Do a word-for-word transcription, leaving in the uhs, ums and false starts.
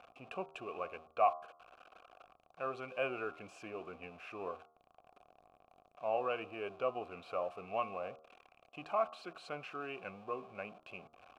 He took to it like a duck. There was an editor concealed in him, sure. Already he had doubled himself in one way. He talked sixth century and wrote nineteenth.